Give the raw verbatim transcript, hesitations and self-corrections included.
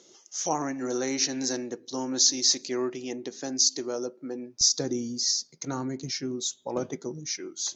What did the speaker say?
Foreign relations and diplomacy, security and defense, development studies, economic issues, political issues.